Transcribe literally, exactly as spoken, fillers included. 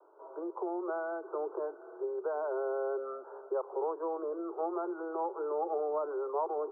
ربكما تكذبان يخرج منهما اللؤلؤ والمرجان